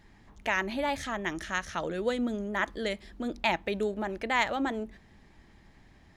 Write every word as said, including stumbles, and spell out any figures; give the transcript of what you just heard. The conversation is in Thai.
การให้ได้คาหนังคาเขาเลยเว้ยมึงนัดเลยมึงแอบไปดูมันก็ได้ว่ามัน